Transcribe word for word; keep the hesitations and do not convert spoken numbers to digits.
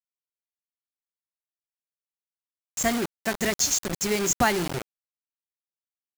Салют, как дрочить, чтобы тебя не спаливали?